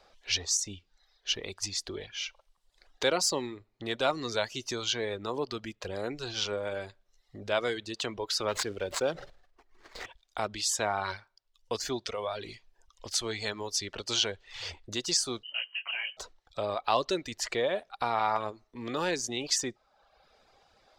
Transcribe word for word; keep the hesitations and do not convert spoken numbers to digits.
že si, že existuješ. Teraz som nedávno zachytil, že je novodobý trend, že dávajú deťom boxovacie vrece, aby sa odfiltrovali od svojich emócií, pretože deti sú uh, autentické a mnohé z nich si